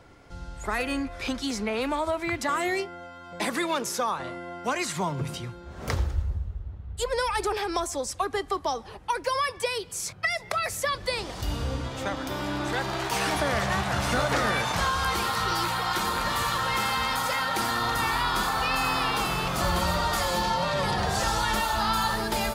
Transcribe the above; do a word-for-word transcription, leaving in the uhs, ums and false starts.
Writing Pinky's name all over your diary? Everyone saw it. What is wrong with you? Even though I don't have muscles, or play football, or go on dates, I'm worth something! Trevor, Trevor, Trevor, Trevor!